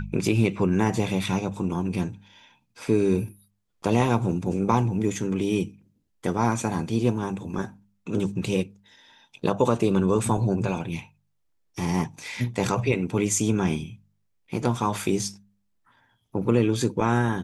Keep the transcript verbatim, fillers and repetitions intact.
จริงๆเหตุผลน่าจะคล้ายๆกับคุณน้องเหมือนกันคือตอนแรกอะผมผมบ้านผมอยู่ชลบุรีแต่ว่าสถานที่ที่ทำงานผมอะมันอยู่กรุงเทพแล้วปกติมัน work from home ตลอดไงอ่าแต่เขาเปลี่ยน policy ใหม่ให้ต้องเข้าออฟฟิศผมก็เลยรู้สึกว่า